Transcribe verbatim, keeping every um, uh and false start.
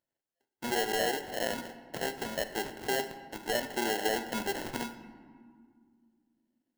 To the right hand, press the message clip, then to the right and left.